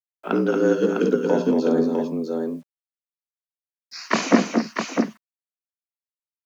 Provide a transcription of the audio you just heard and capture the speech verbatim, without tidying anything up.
andere, andere offen sein. Offen sein.